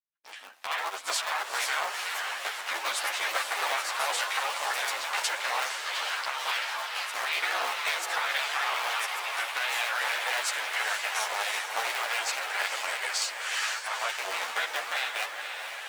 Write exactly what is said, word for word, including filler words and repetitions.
I was described myself. It was thinking about the West Coast of California in particular. Reno is kind of the Bay Area as compared to L A. Reno is compared to Vegas. I like to be a big man.